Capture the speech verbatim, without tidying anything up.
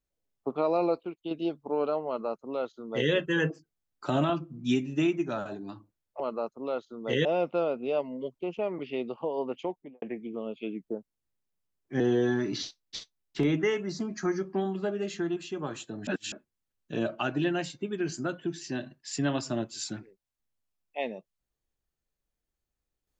Fıkralarla Türkiye diye bir program vardı, hatırlarsın belki. Evet, evet. Kanal yedideydi galiba. Vardı, hatırlarsın belki. Evet. Evet, evet, ya muhteşem bir şeydi o da, çok gülerdik biz ona çocukken. Ee, Şeyde bizim çocukluğumuzda bir de şöyle bir şey başlamış. Ee, Adile Naşit'i bilirsin da Türk sine- sinema sanatçısı. Aynen.